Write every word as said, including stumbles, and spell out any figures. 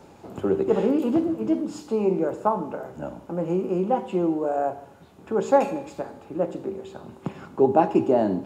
terrific. Yeah, but he, he didn't he didn't steal your thunder. No. I mean, he, he let you, uh, to a certain extent, he let you be yourself. Go back again